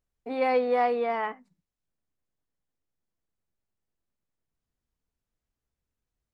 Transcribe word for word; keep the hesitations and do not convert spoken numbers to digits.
Iya, iya, iya.